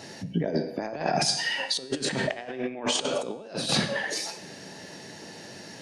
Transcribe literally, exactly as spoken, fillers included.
This guy's a fat ass. So they just kept adding more stuff to the list.